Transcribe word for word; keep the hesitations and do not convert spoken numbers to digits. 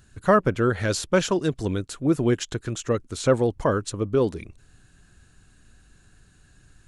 The carpenter has special implements with which to construct the several parts of a building.